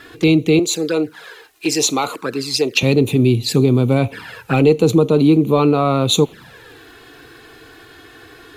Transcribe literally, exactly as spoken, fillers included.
den, den, sondern ist es machbar. Das ist entscheidend für mich, sage ich mal. Weil äh, nicht, dass man dann irgendwann äh, sagt,